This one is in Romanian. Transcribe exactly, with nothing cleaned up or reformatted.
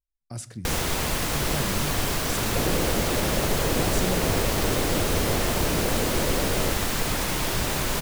a scris.